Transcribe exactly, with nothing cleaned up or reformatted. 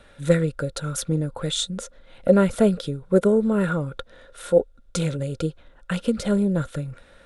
Very good, ask me no questions, and I thank you with all my heart, for, dear lady, I can tell you nothing.